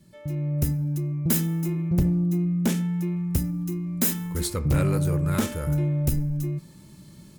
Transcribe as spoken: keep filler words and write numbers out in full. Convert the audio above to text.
Questa bella giornata